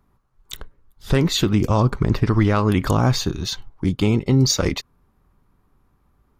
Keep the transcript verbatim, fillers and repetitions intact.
Thanks to the augmented reality glasses, we gain insight